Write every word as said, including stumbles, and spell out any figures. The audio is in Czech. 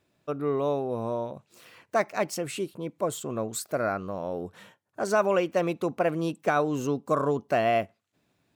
dlouho. Tak ať se všichni posunou stranou a zavolejte mi tu první kauzu kruté.